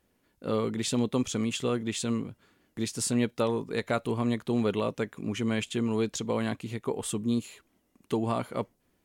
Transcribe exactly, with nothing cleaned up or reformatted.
Když jsem o tom přemýšlel, když jsem, když jste se mě ptal, jaká touha mě k tomu vedla, tak můžeme ještě mluvit třeba o nějakých jako osobních touhách a